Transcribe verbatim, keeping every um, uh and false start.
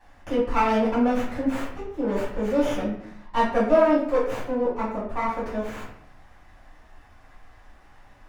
occupying a most conspicuous position at the very footstool of the prophetess